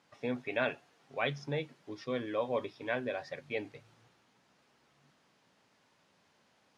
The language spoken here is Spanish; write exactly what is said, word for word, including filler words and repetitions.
En la actualización final, Whitesnake usó el logo original de la serpiente.